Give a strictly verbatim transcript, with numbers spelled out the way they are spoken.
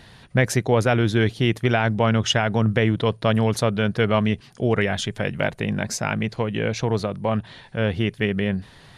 Mexikó az előző hét világbajnokságon bejutott a nyolcaddöntőbe, ami óriási fegyverténynek számít, hogy sorozatban hét vé bén